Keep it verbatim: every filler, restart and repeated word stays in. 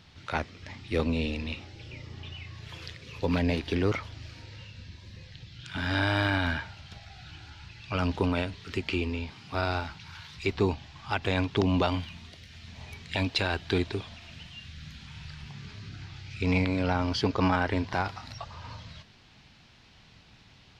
kat yo ngene. Apa meneh iki lur? Ah, melengkung kayak seperti gini. Wah, itu ada yang tumbang, yang jatuh itu. Ini langsung kemarin tak